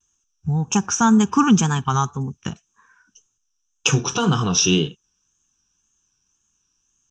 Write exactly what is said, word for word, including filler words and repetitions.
もうお客さんで来るんじゃないかなと思って。極端な話、